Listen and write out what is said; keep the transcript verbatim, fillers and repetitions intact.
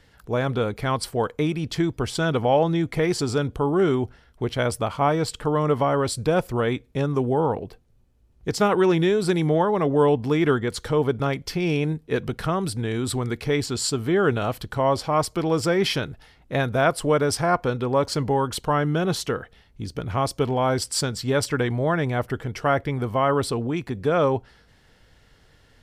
Lambda accounts for eighty-two percent of all new cases in Peru, which has the highest coronavirus death rate in the world. It's not really news anymore when a world leader gets COVID nineteen. It becomes news when the case is severe enough to cause hospitalization. And that's what has happened to Luxembourg's prime minister. He's been hospitalized since yesterday morning after contracting the virus a week ago.